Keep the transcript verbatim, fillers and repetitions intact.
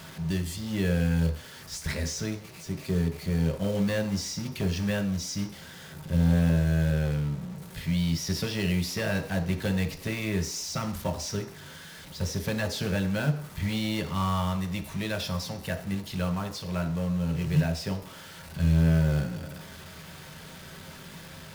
de vie euh, stressée que, que on mène ici, que je mène ici. Euh, puis c'est ça, j'ai réussi à, à déconnecter sans me forcer. Ça s'est fait naturellement. Puis en est découlé la chanson quatre mille kilomètres sur l'album Révélation. Euh,